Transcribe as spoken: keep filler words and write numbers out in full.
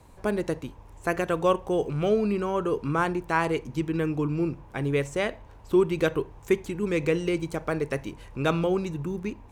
capanɗe tati sagata gorko mawninoɗo manditare jibinalngol mum anniversaire soodi gato fecci ɗum e galleji capanɗe tati ngam mawnide duuɓi